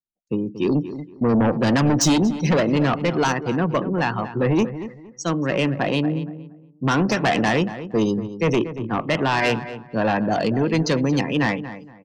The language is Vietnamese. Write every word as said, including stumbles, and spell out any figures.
Thì, kiểu, mười một giờ năm mươi chín các bạn nên nộp deadline thì nó vẫn là hợp lý. Xong rồi em phải mắng các bạn đấy vì cái việc nộp deadline, gọi là, đợi nước đến chân mới nhảy này.